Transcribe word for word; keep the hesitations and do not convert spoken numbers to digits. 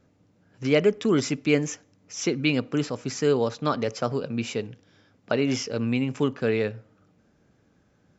the other two recipients said being a police officer was not their childhood ambition but it is a meaningful career